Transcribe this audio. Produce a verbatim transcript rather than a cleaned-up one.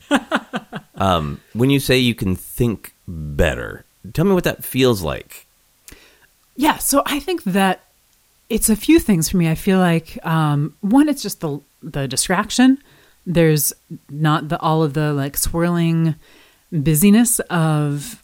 um, when you say you can think better, tell me what that feels like. Yeah, so I think that it's a few things for me. I feel like, um, one, it's just the the distraction. There's not the all of the like swirling busyness of